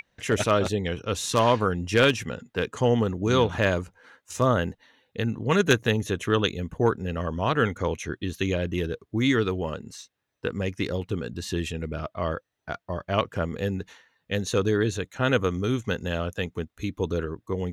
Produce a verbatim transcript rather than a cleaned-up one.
exercising a, a sovereign judgment that Coleman will yeah. have fun. And one of the things that's really important in our modern culture is the idea that we are the ones that make the ultimate decision about our our outcome. And and so there is a kind of a movement now, I think, with people that are going